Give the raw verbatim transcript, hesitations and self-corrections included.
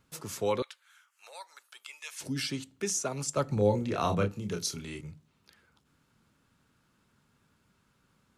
aufgefordert, morgen mit Beginn der Frühschicht bis Samstagmorgen die Arbeit niederzulegen.